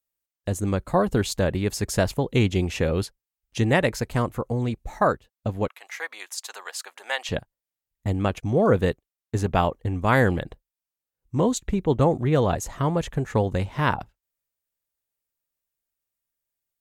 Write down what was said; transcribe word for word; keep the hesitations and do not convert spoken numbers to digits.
As the MacArthur study of successful aging shows, genetics account for only part of what contributes to the risk of dementia, and much more of it is about environment. Most people don't realize how much control they have.